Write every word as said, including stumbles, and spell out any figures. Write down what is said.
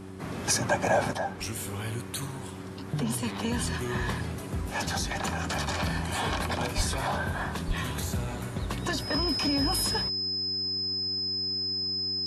Você tá grávida? Je ferai le tour. Tem certeza? Eu tenho certeza. Isso. Tô esperando criança.